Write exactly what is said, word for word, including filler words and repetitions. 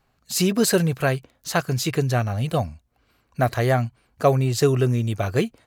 जि बोसोरनिफ्राय साखोन-सिखोन जानानै दं, नाथाय आं गावनि जौ लोङैनि बागै